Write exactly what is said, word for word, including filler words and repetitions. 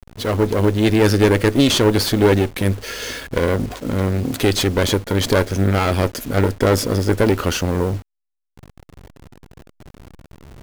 És ahogy, ahogy írja ez a gyereket is, ahogy a szülő egyébként ö, ö, kétségbe esetten is tehetetlenül állhat előtte, az, az azért elég hasonló.